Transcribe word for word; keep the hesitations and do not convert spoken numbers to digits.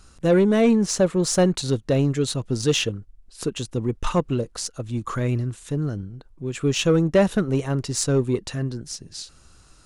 There remain several centres of dangerous opposition, such as the republics of Ukraine and Finland, which were showing definitely anti-Soviet tendencies.